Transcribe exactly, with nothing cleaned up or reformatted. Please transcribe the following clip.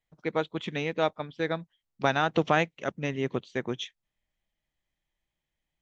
आपके पास कुछ नहीं है तो आप कम से कम बना तो पाए अपने लिए खुद से कुछ।